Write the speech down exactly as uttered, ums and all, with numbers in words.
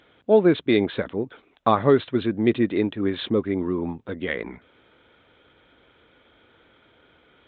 All this being settled, our host was admitted into his smoking room again.